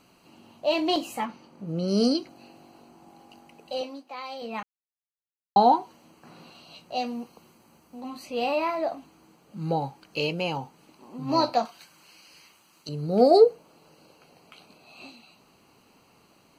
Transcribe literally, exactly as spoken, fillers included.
Mesa. Mi. Mitaera. Mo. Considerado. Mo. M O. Moto. Y mu.